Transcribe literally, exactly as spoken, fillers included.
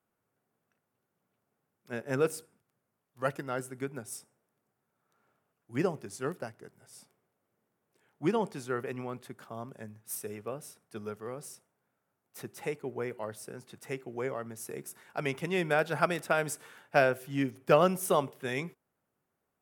And, and let's recognize the goodness. We don't deserve that goodness. We don't deserve anyone to come and save us, deliver us, to take away our sins, to take away our mistakes. I mean, can you imagine how many times have you done something